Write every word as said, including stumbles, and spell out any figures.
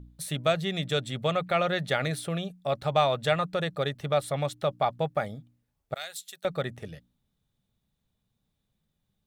ଶିବାଜୀ ନିଜ ଜୀବନ କାଳରେ ଜାଣିଶୁଣି ଅଥବା ଅଜାଣତରେ କରିଥିବା ସମସ୍ତ ପାପ ପାଇଁ ପ୍ରାୟଶ୍ଚିତ୍ତ କରିଥିଲେ ।